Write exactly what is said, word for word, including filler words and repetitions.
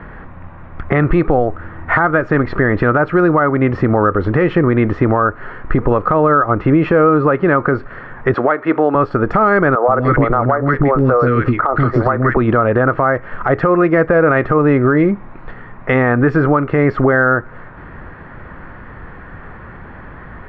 and people have that same experience. You know, that's really why we need to see more representation. We need to see more people of color on T V shows, like, you know, because it's white people most of the time, and a lot of people are not white people, and so if you constantly see white people, you don't identify. I totally get that, and I totally agree. And this is one case where